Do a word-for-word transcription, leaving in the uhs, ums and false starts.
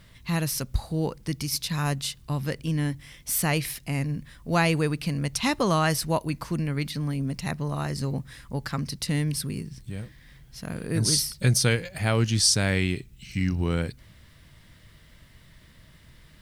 how to support the discharge of it in a safe and way where we can metabolise what we couldn't originally metabolise or, or come to terms with. Yeah. So it and was. And so how would you say you were